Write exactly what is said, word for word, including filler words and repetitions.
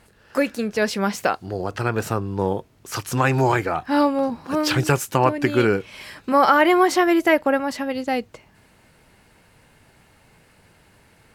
ごい緊張しました。もう渡辺さんのさつまいも愛がめちゃめちゃ伝わってくる。もうあれも喋りたいこれも喋りたいって。